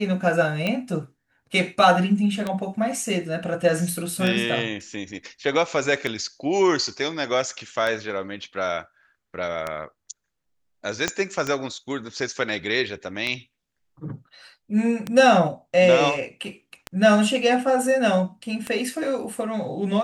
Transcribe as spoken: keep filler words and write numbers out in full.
no casamento, porque padrinho tem que chegar um pouco mais cedo, né, pra ter as instruções e tal. Sim, sim, sim. Chegou a fazer aqueles cursos, tem um negócio que faz geralmente para para às vezes tem que fazer alguns cursos, não sei se foi na igreja também. Hum, Não, Não? é, que- não, não cheguei a fazer, não. Quem fez foi, o- foram o noivo